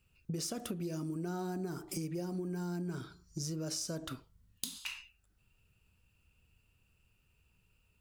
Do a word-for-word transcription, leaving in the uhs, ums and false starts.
bisatu bya munaana ebya munaana ziba ssatu.